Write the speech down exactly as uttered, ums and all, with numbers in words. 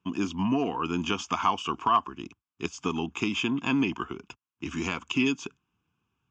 is more than just the house or property. It's the location and neighborhood. If you have kids,